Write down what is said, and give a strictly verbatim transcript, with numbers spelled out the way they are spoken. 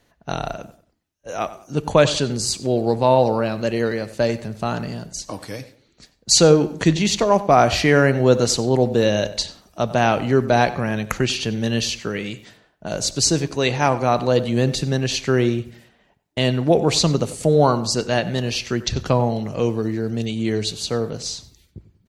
uh, uh, the questions will revolve around that area of faith and finance. Okay. So could you start off by sharing with us a little bit about your background in Christian ministry, uh, specifically how God led you into ministry, and what were some of the forms that that ministry took on over your many years of service?